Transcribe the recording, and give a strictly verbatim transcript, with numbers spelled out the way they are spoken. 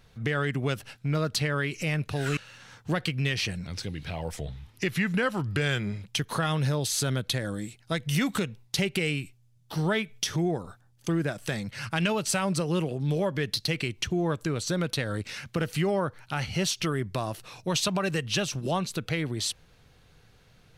buried with military and police recognition. That's going to be powerful. If you've never been to Crown Hill Cemetery, like, you could take a great tour through that thing. I know it sounds a little morbid to take a tour through a cemetery, but if you're a history buff or somebody that just wants to pay respect,